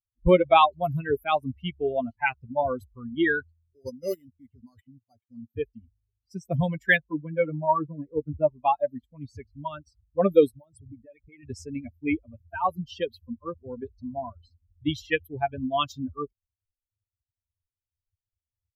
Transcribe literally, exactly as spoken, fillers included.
put about one hundred thousand people on a path to Mars per year, or a million future Martians by twenty fifty. Since the home and transfer window to Mars only opens up about every twenty-six months, one of those months will be dedicated to sending a fleet of one thousand ships from Earth orbit to Mars. These ships will have been launched into Earth